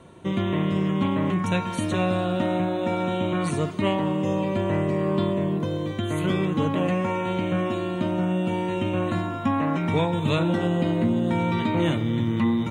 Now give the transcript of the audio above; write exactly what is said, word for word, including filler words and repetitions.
Textures that roll through the day, woven in